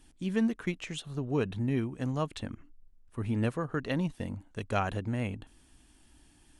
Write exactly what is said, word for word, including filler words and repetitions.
Even the creatures of the wood knew and loved him, for he never hurt anything that God had made.